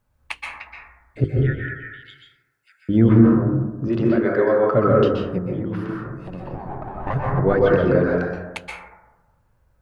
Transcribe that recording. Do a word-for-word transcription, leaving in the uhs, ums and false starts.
Yu ziri mabega wa kkaloti emmyufu obwa kiragala.